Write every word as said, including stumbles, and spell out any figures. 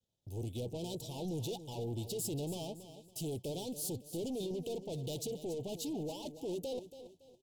भुरगेपणांत हांव म्हजे आवडीचे सिनेमा थिएटरांत सत्तर मिलीमीटर पड्ड्याचेर पळोवपाची वाट पळयतालों.